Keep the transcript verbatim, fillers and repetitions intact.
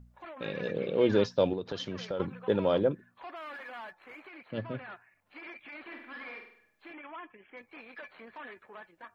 Ee, o yüzden İstanbul'a taşınmışlar benim ailem. Hı hı.